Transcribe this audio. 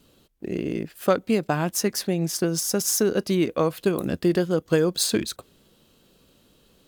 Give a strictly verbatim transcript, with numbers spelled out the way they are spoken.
øh, folk bliver varetægtsfængslet, så sidder de ofte under det, der hedder brevbesøgskontrol.